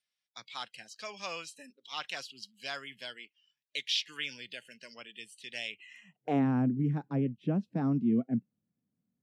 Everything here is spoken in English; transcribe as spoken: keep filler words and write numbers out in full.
a podcast co-host, and the podcast was very, very extremely different than what it is today. And we ha- I had just found you, and